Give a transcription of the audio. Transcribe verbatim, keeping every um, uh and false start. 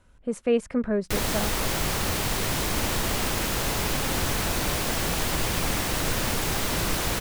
His face composed itself.